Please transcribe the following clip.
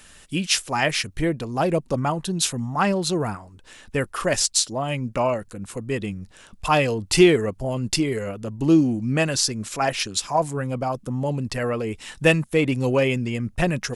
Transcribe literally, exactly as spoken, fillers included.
Each flash appeared to light up the mountains for miles around, their crests lying dark and forbidding, piled tier upon tier, the blue, menacing flashes hovering about them momentarily, then fading away in the impenetrable